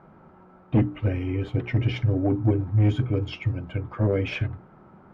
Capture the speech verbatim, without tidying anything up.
Diplay is a traditional woodwind musical instrument in Croatian.